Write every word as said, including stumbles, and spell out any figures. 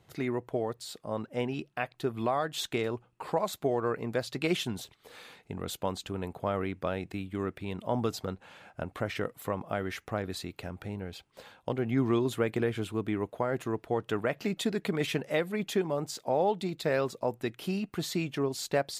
reports on any active large-scale cross-border investigations in response to an inquiry by the European Ombudsman and pressure from Irish privacy campaigners. Under new rules, regulators will be required to report directly to the Commission every two months all details of the key procedural steps